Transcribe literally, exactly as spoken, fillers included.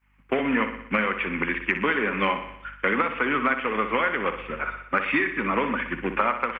помню, мы очень близки были, но когда Союз начал разваливаться, на съезде народных депутатов